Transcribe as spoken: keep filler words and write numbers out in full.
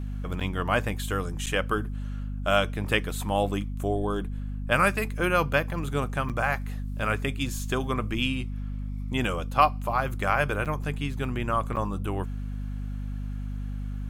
Evan Ingram. I think Sterling Shepard uh, can take a small leap forward. And I think Odell Beckham's going to come back. And I think he's still going to be, you know, a top five guy, but I don't think he's going to be knocking on the door.